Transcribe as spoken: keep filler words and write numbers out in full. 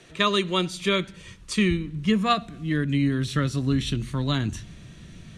Kelly once joked to give up your New Year's resolution for Lent.